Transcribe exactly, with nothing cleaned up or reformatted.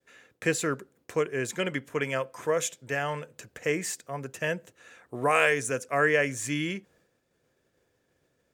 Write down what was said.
Pisser put is going to be putting out Crushed Down to Paste on the tenth. Rise, that's R E I Z.